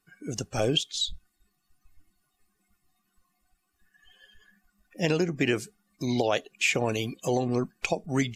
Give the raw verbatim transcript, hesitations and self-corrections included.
of the posts, and a little bit of light shining along the top ridge